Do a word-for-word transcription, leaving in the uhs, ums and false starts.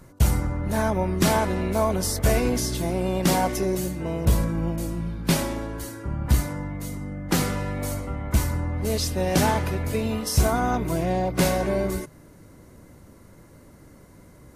Now I'm riding on a space train out to the moon. Wish that I could be somewhere better.